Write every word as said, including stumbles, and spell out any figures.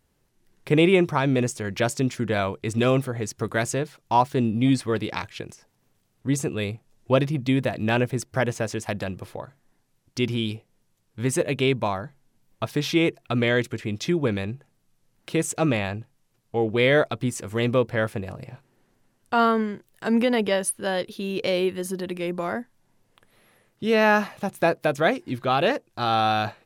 Canadian Prime Minister Justin Trudeau is known for his progressive, often newsworthy actions. Recently, what did he do that none of his predecessors had done before? Did he visit a gay bar, officiate a marriage between two women, kiss a man, or wear a piece of rainbow paraphernalia? Um, I'm gonna guess that he A, visited a gay bar. Yeah, that's that. That's right. You've got it. Uh,